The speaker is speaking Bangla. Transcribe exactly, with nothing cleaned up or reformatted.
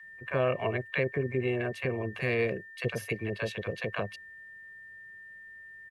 এটার অনেক টাইপের বিরিয়ানি আছে। এর মধ্যে যেটা সিগনেচার সেটা হচ্ছে কাচ্চি।